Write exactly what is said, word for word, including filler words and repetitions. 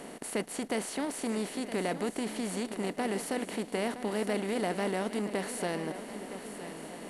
Cette citation signifie que la beauté physique n'est pas le seul critère pour évaluer la valeur d'une personne.